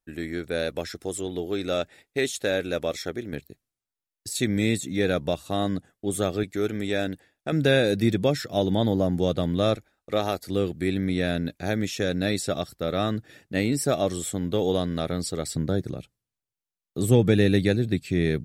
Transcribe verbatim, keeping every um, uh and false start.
lüyü və başı pozulluğu ilə heç tərlə barışa bilmirdi. Simic, yerə baxan, uzağı görməyən, həm də dirbaş alman olan bu adamlar rahatlıq bilməyən, həmişə nə isə axtaran, nəyinsə arzusunda olanların sırasındaydılar. Zobelə elə gəlirdi ki,